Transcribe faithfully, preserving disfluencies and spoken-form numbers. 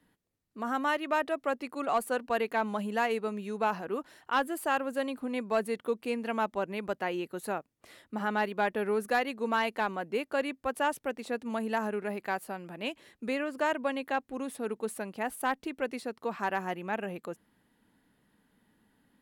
महामारीबाट प्रतिकूल असर परेका महिला एवं युवाहरू आज सार्वजनिक हुने बजेटको केन्द्रमा पर्ने बताइएको छ। महामारीबाट रोजगारी गुमाएका मध्ये करिब पचास प्रतिशत महिलाहरू रहेका छन् भने बेरोजगार बनेका पुरुषहरूको संख्या साठी प्रतिशतको हाराहारीमा रहेको छ।